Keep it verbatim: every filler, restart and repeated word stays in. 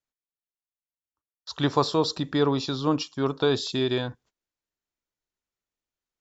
склифосовский первый сезон четвертая серия